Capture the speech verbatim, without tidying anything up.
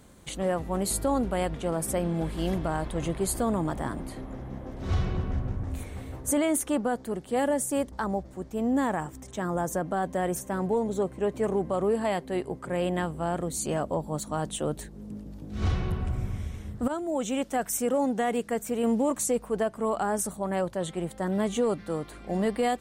آشنای افغانستان به یک جلسه مهم به تاجیکستان آمدند. زلنسکی به ترکیه رسید اما پوتین نرفت. چند لحظه بعد در استانبول مذاکرات روبروی هیات‌های اوکراین و روسیه آغاز خواهد شد. و مهاجر تاکسیران در یکاترینبورگ سه کودک را از خانه آتش گرفتن نجات داد. او میگوید